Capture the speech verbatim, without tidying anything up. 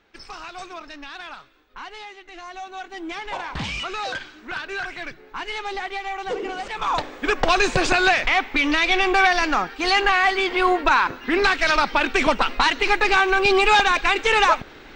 ഇപ്പൊ ഹലോ എന്ന് പറഞ്ഞ ഞാനാടാ. അത് കഴിഞ്ഞിട്ട് ഹലോ എന്ന് പറഞ്ഞ ഞാനാടാ. ഹലോ ഇവിടെ അടി നടക്കേട്. അതിന് വല്ല അടിയാണ് ഇവിടെ നടക്കുന്നത്. ഇത് പോലീസ് സ്റ്റേഷൻ അല്ലേ? ഏ പിന്നാക്കനുണ്ട് വേലെന്നോ? കിലോ നാല് രൂപ. പിന്നാക്കനടാ പരുത്തിക്കൊട്ട. പരുത്തിക്കൊട്ട കാണണമെങ്കിൽ ഇങ്ങോട്ട് വേടാ കാണിച്ചിടാ.